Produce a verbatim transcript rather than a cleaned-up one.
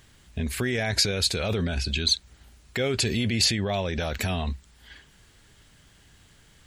and free access to other messages, go to e b c raleigh dot com.